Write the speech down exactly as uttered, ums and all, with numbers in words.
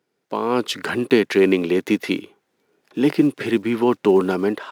پانچ گھنٹے ٹریننگ لیتی تھی، لیکن پھر بھی وہ ٹورنامنٹ